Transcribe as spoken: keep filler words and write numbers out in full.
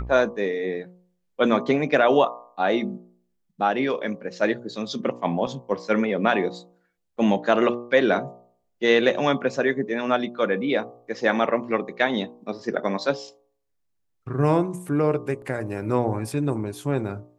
de, bueno, aquí en Nicaragua hay varios empresarios que son súper famosos por ser millonarios, como Carlos Pela, que él es un empresario que tiene una licorería que se llama Ron Flor de Caña. No sé si la conoces. Ron Flor de Caña. No, ese no me suena.